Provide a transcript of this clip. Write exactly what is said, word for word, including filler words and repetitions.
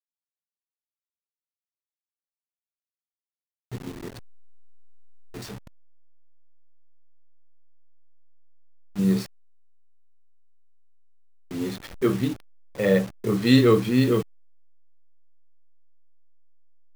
Isso. Isso. Eu vi, é, eu vi, eu vi, eu